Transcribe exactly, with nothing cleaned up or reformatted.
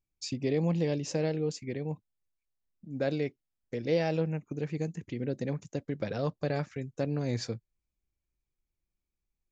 Si queremos legalizar algo, si queremos darle pelea a los narcotraficantes, primero tenemos que estar preparados para enfrentarnos a eso.